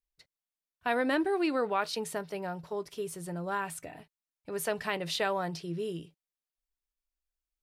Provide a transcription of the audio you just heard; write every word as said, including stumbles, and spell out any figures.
I remember we were watching something on cold cases in Alaska. It was some kind of show on T V.